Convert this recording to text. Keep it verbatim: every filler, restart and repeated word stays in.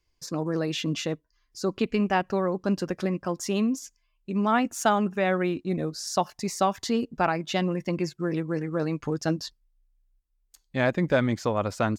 personal relationship. So keeping that door open to the clinical teams. It might sound very, you know, softy, softy, but I genuinely think is really, really, really important. Yeah, I think that makes a lot of sense.